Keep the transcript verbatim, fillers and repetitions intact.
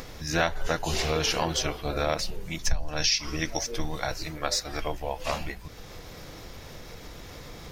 ضبط و گزارش آنچه رخ داده است میتواند شیوه گفتگو از این مسئله را واقعاً بهبود دهد.